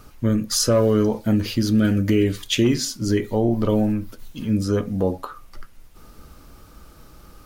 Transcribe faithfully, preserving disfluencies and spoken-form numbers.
When Samuel and his men gave chase, they all drowned in the bog.